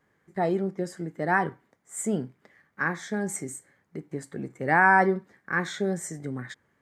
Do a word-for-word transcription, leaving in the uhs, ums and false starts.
cair um texto literário? Sim, há chances de texto literário, há chances de uma